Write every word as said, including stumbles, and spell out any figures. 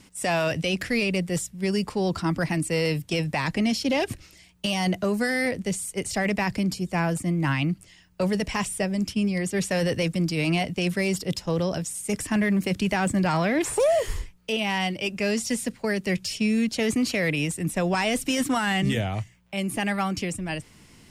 So they created this really cool, comprehensive Give Back initiative. And over this, it started back in two thousand nine. Over the past seventeen years or so that they've been doing it, they've raised a total of six hundred fifty thousand dollars. And it goes to support their two chosen charities. And so Y S B is one. Yeah. And Center Volunteers in Medicine.